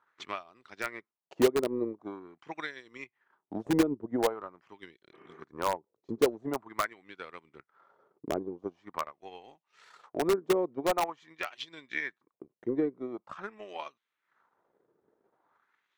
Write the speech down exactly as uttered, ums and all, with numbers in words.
하지만 가장 기억에 남는 그 프로그램이 웃으면 복이 와요라는 프로그램이거든요. 진짜 웃으면 복이 많이 옵니다, 여러분들. 많이 웃어주시기 바라고. 오늘 저 누가 나오시는지 아시는지 굉장히 그 탈모와